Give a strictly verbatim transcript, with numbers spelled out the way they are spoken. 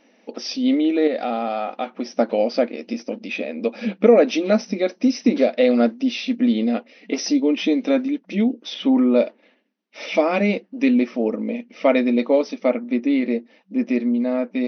simile a, a questa cosa che ti sto dicendo. Però la ginnastica artistica è una disciplina e si concentra di più sul fare delle forme, fare delle cose, far vedere determinate